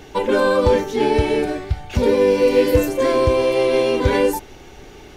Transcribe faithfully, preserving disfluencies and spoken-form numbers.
Technology.